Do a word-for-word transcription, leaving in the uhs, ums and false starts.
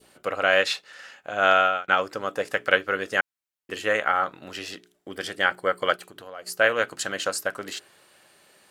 prohraješ uh, na automatech, tak pravděpodobně tě nějak držej a můžeš udržet nějakou jako laťku toho lifestylu, jako přemýšlel jsi takhle, když